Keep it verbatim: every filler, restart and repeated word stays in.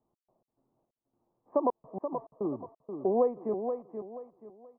Some of, some of food, way too, way too, way too, way too.